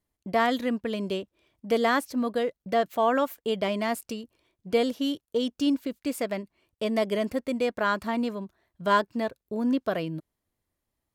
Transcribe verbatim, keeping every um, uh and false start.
ഡാൽറിംപിളിന്റെ the last Mughal, the fall of A dynasty, Delhi eighteen fifty seven എന്ന ഗ്രന്ഥത്തിന്റെ പ്രാധാന്യവും Wagner ഊന്നിപ്പറയുന്നു.